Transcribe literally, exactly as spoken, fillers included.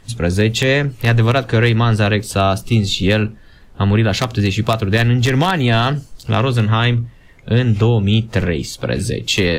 unsprezece. E adevărat că Ray Manzarek s-a stins și el, a murit la șaptezeci și patru de ani în Germania, la Rosenheim, în două mii treisprezece.